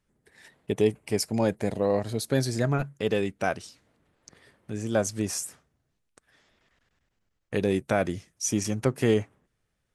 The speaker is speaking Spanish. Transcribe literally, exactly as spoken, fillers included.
que, te- que es como de terror, suspenso y se llama Hereditary. No sé si la has visto. Hereditary. Sí, siento que,